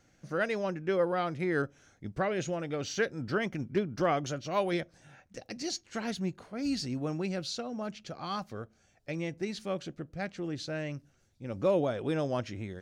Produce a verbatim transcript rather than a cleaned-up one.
for anyone to do around here. You probably just want to go sit and drink and do drugs. That's all we have. It just drives me crazy when we have so much to offer, and yet these folks are perpetually saying, you know, go away. We don't want you here.